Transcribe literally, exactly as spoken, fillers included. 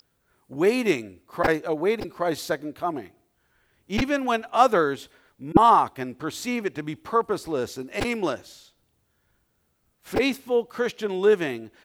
waiting Christ, awaiting Christ's second coming. Even when others mock and perceive it to be purposeless and aimless, faithful Christian living